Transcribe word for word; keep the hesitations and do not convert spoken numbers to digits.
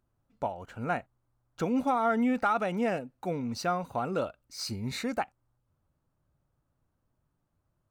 报春来，中华儿女大拜年，共享欢乐新时代。